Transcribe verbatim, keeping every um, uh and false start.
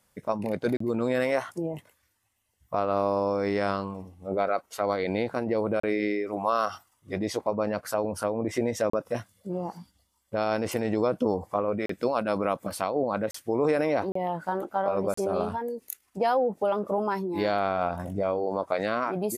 di kampung itu di gunung ya Neng ya. Iya. Kalau yang ngegarap sawah ini kan jauh dari rumah, jadi suka banyak saung-saung di sini sahabat ya. Iya. Dan di sini juga tuh kalau dihitung ada berapa saung, ada sepuluh ya Neng ya. Iya kan kalau, kalau di sini salah. Kan jauh pulang ke rumahnya. Iya jauh makanya. Jadi